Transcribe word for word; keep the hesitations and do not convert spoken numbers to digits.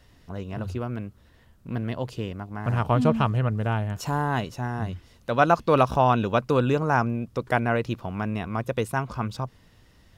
อะไรอย่างเงี้ยเราคิดว่ามันมันไม่โอเคมากๆมันหาความชอบธรรมให้มันไม่ได้ฮะใช่ใช่แต่ว่าตัวละครหรือว่าตัวเรื่องราวตัวการนาร์เรทีฟของมันเนี่ยมักจะไปสร้างความชอบ